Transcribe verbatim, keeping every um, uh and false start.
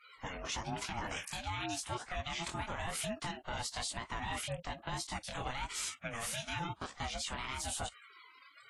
Euh, j'ai une film adaptée d'une histoire que j'ai trouvée dans le Huffington Post ce matin, le Huffington Post qui relaie une vidéo partagée sur les réseaux sociaux.